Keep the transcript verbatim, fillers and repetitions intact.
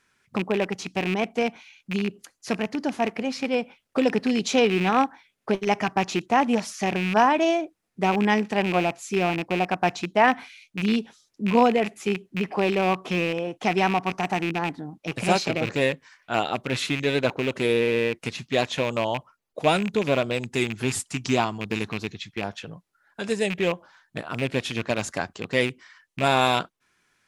con quello che ci permette di soprattutto far crescere quello che tu dicevi, no? Quella capacità di osservare da un'altra angolazione, quella capacità di godersi di quello che, che abbiamo portato di mano e esatto, crescere. Perché a, a prescindere da quello che, che ci piace o no, quanto veramente investighiamo delle cose che ci piacciono. Ad esempio, eh, a me piace giocare a scacchi, ok? Ma